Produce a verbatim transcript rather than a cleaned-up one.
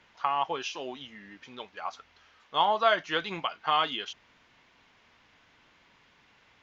它会受益于品种加成。然后在决定版，它也是。